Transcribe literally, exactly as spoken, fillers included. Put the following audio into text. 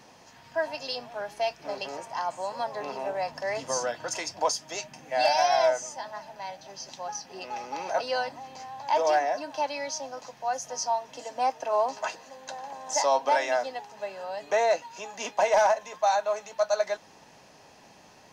Perfectly Imperfect, my mm-hmm. latest album under mm-hmm. Viva Records. Viva Records, kay Boss Vic. Yan. Yes! Ang aking manager si Boss Vic. Mm-hmm. Ayun. At Go yung, yung career single ko po is the song Kilometro. Ay, sobra yan. Narinig niyo na po ba yun? Be, hindi pa yan. Hindi pa ano, hindi pa talaga.